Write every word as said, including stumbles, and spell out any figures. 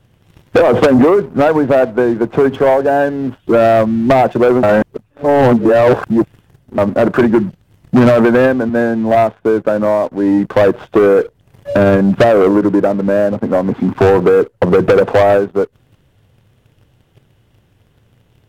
Yeah, it's been good. No, we've had the, the two trial games, um, March eleventh, oh, yeah, um, had a pretty good win over them, and then last Thursday night we played Sturt, and they were a little bit undermanned. I think they were missing four of their, of their better players, but